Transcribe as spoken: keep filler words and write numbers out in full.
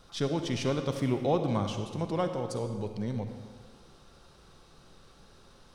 שירות שהיא שואלת אפילו עוד משהו, זאת אומרת, אולי אתה רוצה עוד בוטנים, עוד...